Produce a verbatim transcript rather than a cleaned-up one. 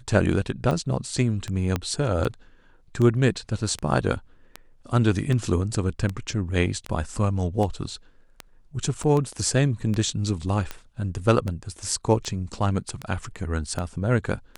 tell you that it does not seem to me absurd to admit that a spider, under the influence of a temperature raised by thermal waters, which affords the same conditions of life and development as the scorching climates of Africa and South America,